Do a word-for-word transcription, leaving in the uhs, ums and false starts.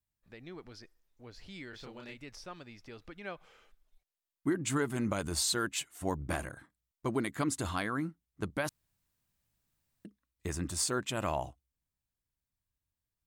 they knew it was was here. So when they did some of these deals, but you know, we're driven by the search for better. But when it comes to hiring, the best isn't to search at all.